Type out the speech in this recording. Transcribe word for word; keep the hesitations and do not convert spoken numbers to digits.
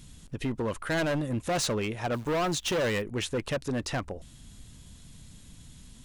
The people of Crannon in Thessaly had a bronze chariot which they kept in a temple.